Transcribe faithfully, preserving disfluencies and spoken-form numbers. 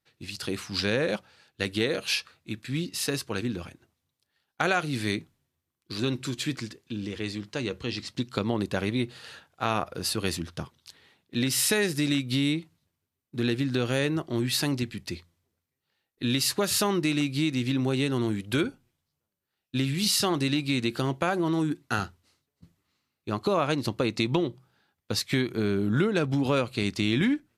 Vitré et Fougères, la Guerche, et puis seize pour la ville de Rennes. À l'arrivée, je vous donne tout de suite les résultats et après j'explique comment on est arrivé à ce résultat. Les seize délégués de la ville de Rennes ont eu cinq députés. Les soixante délégués des villes moyennes en ont eu deux. Les huit cents délégués des campagnes en ont eu un. Et encore, à Rennes, ils n'ont pas été bons. Parce que euh, le laboureur qui a été élu,